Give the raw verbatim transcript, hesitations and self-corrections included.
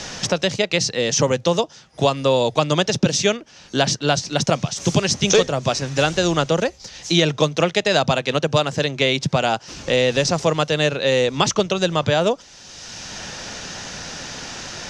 estrategia que es, eh, sobre todo, cuando, cuando metes presión, las, las, las trampas. Tú pones cinco ¿Sí? trampas en, delante de una torre y el control que te da para que no te puedan hacer engage, para eh, de esa forma tener eh, más control del mapeado,